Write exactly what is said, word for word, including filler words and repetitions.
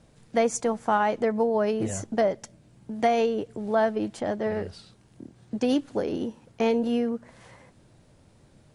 They still fight. They're boys, yeah. but they love each other yes. deeply. And you,